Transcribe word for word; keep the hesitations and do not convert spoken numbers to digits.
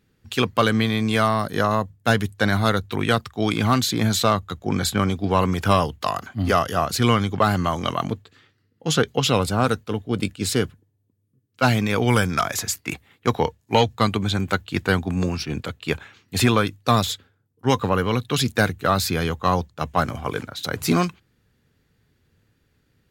kilpaileminen ja, ja päivittäinen harjoittelu jatkuu ihan siihen saakka, kunnes ne on niin kuin valmiit hautaan. Mm. Ja, ja silloin on niin kuin vähemmän ongelmaa, mutta osa, osalla se harjoittelu kuitenkin se vähenee olennaisesti, joko loukkaantumisen takia tai jonkun muun syyn takia. Ja silloin taas ruokavalio voi olla tosi tärkeä asia, joka auttaa painonhallinnassa. Et siinä on